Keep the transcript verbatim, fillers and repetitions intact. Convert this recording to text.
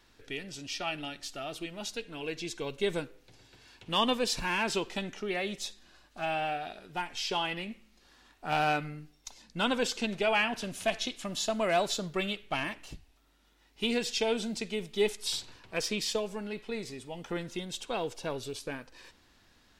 and shine like stars, we must acknowledge is God-given. None of us has or can create uh, that shining. Um, none of us can go out and fetch it from somewhere else and bring it back. He has chosen to give gifts as he sovereignly pleases. First Corinthians twelve tells us that.